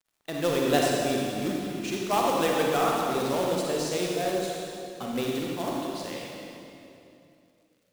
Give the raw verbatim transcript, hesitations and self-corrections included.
And knowing less of me than you do, she probably regards me as almost as safe as a maiden ought to say.